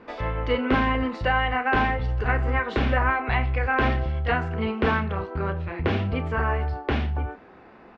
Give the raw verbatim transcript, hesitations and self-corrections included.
Den Meilenstein erreicht, dreizehn Jahre Schule haben echt gereicht. Das klingt lang, doch Gott verging die Zeit.